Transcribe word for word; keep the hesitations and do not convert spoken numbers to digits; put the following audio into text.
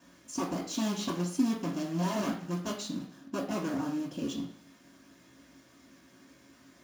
so that she should receive from them more warmth of affection, whatever on the occasion.